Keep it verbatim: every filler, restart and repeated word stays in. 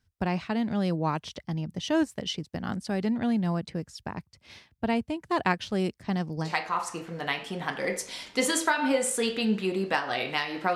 but I hadn't really watched any of the shows that she's been on, so I didn't really know what to expect. But I think that actually kind of led Tchaikovsky from the nineteen hundreds. This is from his Sleeping Beauty ballet. Now, you probably